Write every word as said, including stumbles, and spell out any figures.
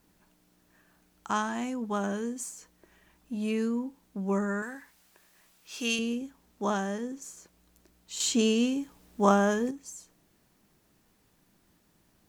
I was, you were, he was, she was.